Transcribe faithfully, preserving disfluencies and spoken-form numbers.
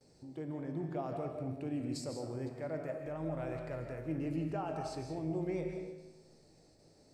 non educato dal punto di vista proprio del karate, della morale del karate. Quindi evitate, secondo me,